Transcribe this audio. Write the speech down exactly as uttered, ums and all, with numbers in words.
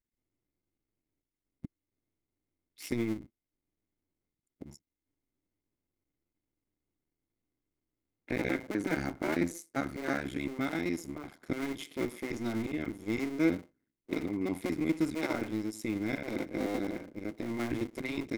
Sim. É, pois é, rapaz, a viagem mais marcante que eu fiz na minha vida, eu não, não fiz muitas viagens, assim, né? É, eu tenho mais de trinta